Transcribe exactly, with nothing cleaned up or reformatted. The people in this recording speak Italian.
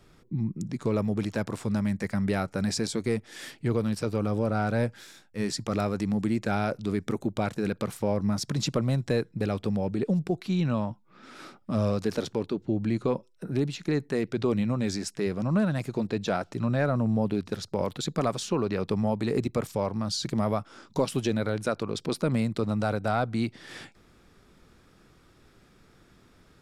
dico, la mobilità è profondamente cambiata, nel senso che io quando ho iniziato a lavorare eh, si parlava di mobilità, dovevi preoccuparti delle performance principalmente dell'automobile, un pochino uh, del trasporto pubblico. Le biciclette e i pedoni non esistevano, non erano neanche conteggiati, non erano un modo di trasporto, si parlava solo di automobile e di performance, si chiamava costo generalizzato dello spostamento, ad andare da A a B.